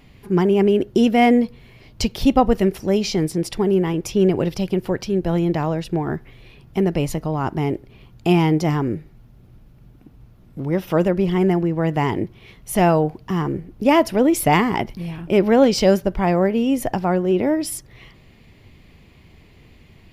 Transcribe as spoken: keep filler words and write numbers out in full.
money. I mean, even to keep up with inflation since twenty nineteen, it would have taken fourteen billion dollars more in the basic allotment. And um, we're further behind than we were then. So, um, yeah, it's really sad. Yeah. It really shows the priorities of our leaders.